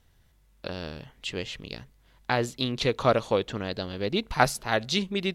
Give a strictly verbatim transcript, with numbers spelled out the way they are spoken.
چی بهش میگن، از اینکه کار خودتون رو ادامه بدید، پس ترجیح میدید